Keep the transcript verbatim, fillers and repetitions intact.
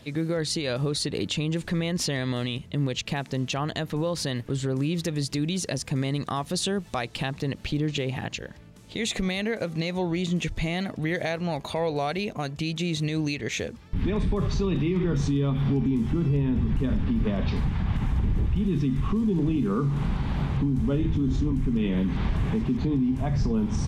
Diego Garcia hosted a change of command ceremony in which Captain John F. Wilson was relieved of his duties as commanding officer by Captain Peter J. Hatcher. Here's Commander of Naval Region Japan, Rear Admiral Carl Lottie, on D G's new leadership. Naval Support Facility Diego Garcia will be in good hands with Captain Pete Hatcher. Pete is a proven leader who is ready to assume command and continue the excellence